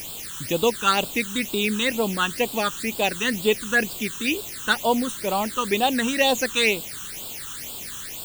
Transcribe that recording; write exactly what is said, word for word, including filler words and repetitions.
ਜਦੋਂ ਕਾਰਤਿਕ ਦੀ ਟੀਮ ਨੇ ਰੋਮਾਂਚਕ ਵਾਪਸੀ ਕਰਦਿਆਂ ਜਿੱਤ ਦਰਜ ਕੀਤੀ ਤਾਂ ਉਹ ਮੁਸਕਰਾਉਣ ਤੋਂ ਬਿਨਾਂ ਨਹੀਂ ਰਹਿ ਸਕੇ।